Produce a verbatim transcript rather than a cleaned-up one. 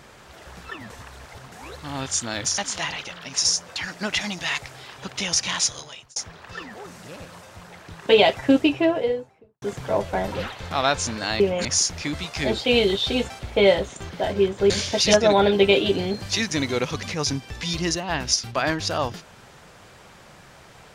Oh, that's nice. That's that. I, I just turn, no turning back. Hooktail's castle awaits. But yeah, Kupiku is his girlfriend. Oh, that's nice. Kupiku. And she she's pissed that he's leaving because she doesn't gonna, want him to get eaten. She's gonna go to Hooktails and beat his ass by herself.